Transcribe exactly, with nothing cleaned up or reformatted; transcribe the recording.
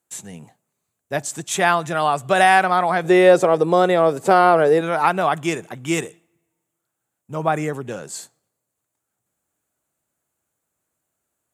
listening. That's the challenge in our lives. But Adam, I don't have this, I don't have the money, I don't have the time. I know, I get it, I get it. Nobody ever does.